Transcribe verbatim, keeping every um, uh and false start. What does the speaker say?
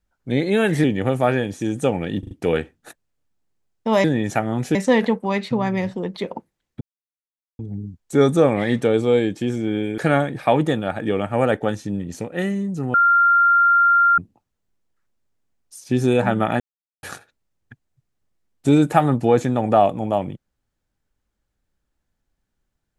你因为其实你会发现，其实这种人一堆，对，就是你常常去，所以就不会去外面喝酒。嗯，只有这种人一堆，所以其实可能好一点的，有人还会来关心你说，哎，怎么？其实还蛮安，就是他们不会去弄到弄到你。